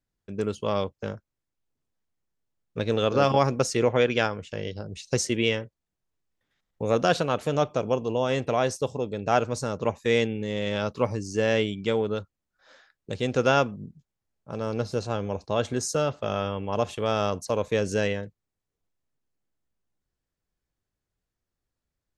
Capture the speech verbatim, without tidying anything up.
اديله سواقه وبتاع. لكن الغردقه هو واحد بس يروح ويرجع، مش هي... مش هتحس بيه يعني. والغردقه عشان عارفين اكتر برضه، اللي هو ايه، انت لو عايز تخرج انت عارف مثلا هتروح فين، إيه، هتروح ازاي، الجو ده. لكن انت ده، انا نفسي عشان ما رحتهاش لسه، فما اعرفش بقى اتصرف فيها ازاي يعني.